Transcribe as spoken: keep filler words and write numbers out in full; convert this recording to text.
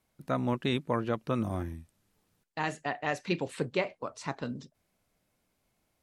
তা মোটেই পর্যাপ্ত নয়। As as people forget what's happened.